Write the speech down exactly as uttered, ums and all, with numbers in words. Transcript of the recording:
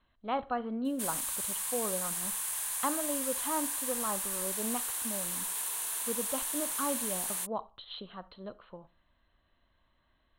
Led by the new light that had fallen on her, Emily returned to the library the next morning with a definite idea of what she had to look for.